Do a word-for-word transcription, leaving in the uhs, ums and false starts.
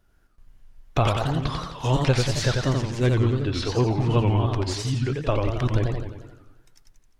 Par contre, remplacer certains hexagones de ce recouvrement impossible par des pentagons.